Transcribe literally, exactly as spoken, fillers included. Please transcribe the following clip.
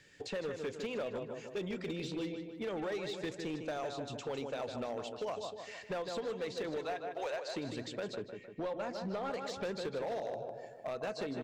ten or fifteen of them, then you could easily, you know, raise fifteen thousand to twenty thousand dollars plus. Now, someone may say, well, that, boy, that seems expensive. Well, that's not expensive at all. Uh, that's a